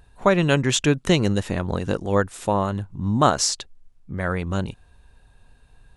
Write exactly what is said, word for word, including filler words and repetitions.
quite an understood thing in the family that Lord Fawn must marry money.